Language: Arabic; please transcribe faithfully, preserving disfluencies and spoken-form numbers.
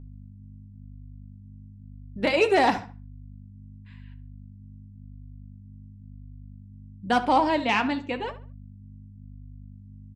ده ايه ده؟ ده طه اللي عمل كده؟